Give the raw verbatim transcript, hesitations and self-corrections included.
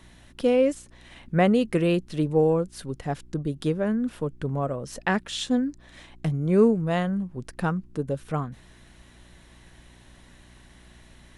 case, many great rewards would have to be given for tomorrow's action, and new men would come to the front.